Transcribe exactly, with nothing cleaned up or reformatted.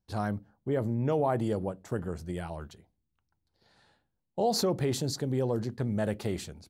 time, we have no idea what triggers the allergy. Also, patients can be allergic to medications,